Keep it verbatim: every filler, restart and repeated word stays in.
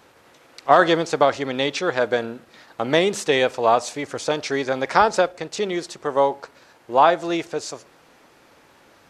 Arguments about human nature have been a mainstay of philosophy for centuries, and the concept continues to provoke lively